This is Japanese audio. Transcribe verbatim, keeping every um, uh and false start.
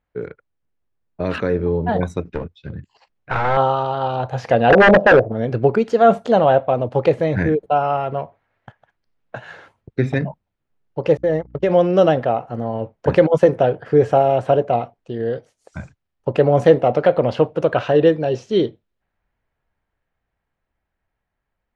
アーカイブを見はい。漁ってましたね。ああ、確かにあれも面白いですもんね。で、僕一番好きなのはやっぱあのポケセンはい。風ーの、ポケセンあのポケセン、ポケモンのなんか、あの、はい。ポケモンセンター封鎖されたっていう、はい。ポケモンセンターとかこのショップとか入れないし、